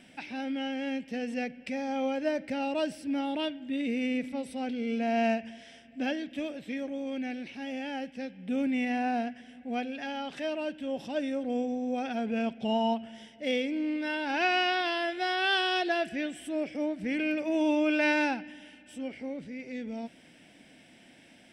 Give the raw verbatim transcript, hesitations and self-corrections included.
من تزكى وذكر اسم ربه فصلى بل تؤثرون الحياة الدنيا والآخرة خير وأبقى إن هذا لفي الصحف الأولى صحف إبراهيم.